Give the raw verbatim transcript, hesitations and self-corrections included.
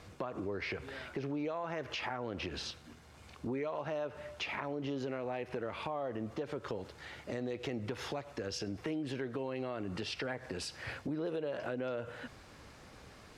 but worship. Because we all have challenges. We all have challenges in our life that are hard and difficult and that can deflect us, and things that are going on and distract us. We live in a, in a